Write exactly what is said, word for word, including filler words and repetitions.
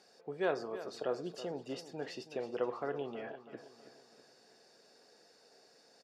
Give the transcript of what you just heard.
увязываться с развитием действенных систем здравоохранения.